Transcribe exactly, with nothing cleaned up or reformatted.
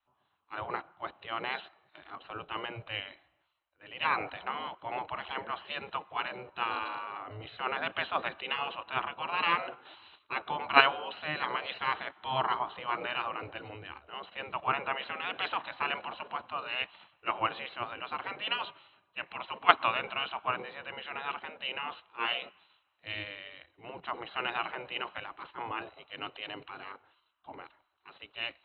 algunas cuestiones eh, absolutamente delirantes, ¿no? Como por ejemplo ciento cuarenta millones de pesos destinados, ustedes recordarán, a compra de buses, las maquillajes, porras y banderas durante el Mundial, ¿no? ciento cuarenta millones de pesos que salen por supuesto de los bolsillos de los argentinos, que por supuesto dentro de esos cuarenta y siete millones de argentinos hay eh, muchos millones de argentinos que la pasan mal y que no tienen para comer. Así que